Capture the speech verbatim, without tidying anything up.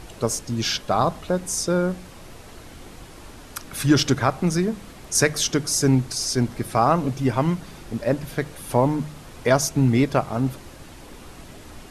dass die Startplätze, vier Stück hatten sie, sechs Stück sind, sind gefahren und die haben im Endeffekt vom ersten Meter an